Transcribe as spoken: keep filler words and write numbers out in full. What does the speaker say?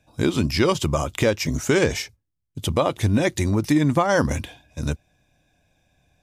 isn't just about catching fish. It's about connecting with the environment and the